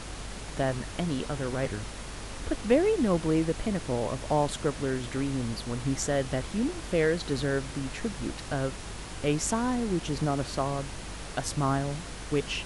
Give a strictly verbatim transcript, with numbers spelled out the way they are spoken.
than any other writer, put very nobly the pinnacle of all Scribbler's dreams when he said that human affairs deserve the tribute of a sigh which is not a sob, a smile which